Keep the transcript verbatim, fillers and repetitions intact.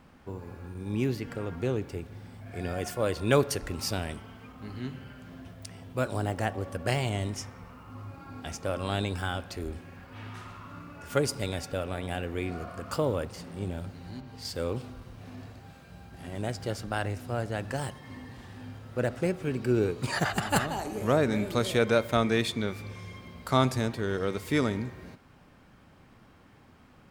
musical ability, you know, as far as notes are concerned. Mm-hmm. But when I got with the bands, I started learning how to, the first thing I started learning how to read was the chords, you know. Mm-hmm. So, and that's just about as far as I got. But I played pretty good. uh-huh. yeah, right, and plus you had that foundation of content or, or the feeling.